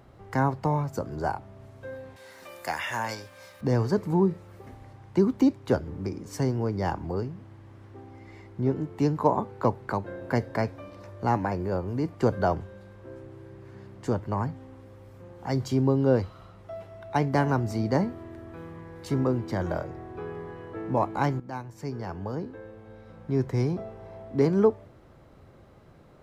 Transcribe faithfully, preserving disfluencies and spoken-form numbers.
cao to rậm rạp. Cả hai đều rất vui, tíu tít chuẩn bị xây ngôi nhà mới. Những tiếng gõ cộc cộc cạch cạch làm ảnh hưởng đến chuột đồng. Chuột nói: "Anh chim ưng ơi, anh đang làm gì đấy?" Chim ưng trả lời: "Bọn anh đang xây nhà mới. Như thế, đến lúc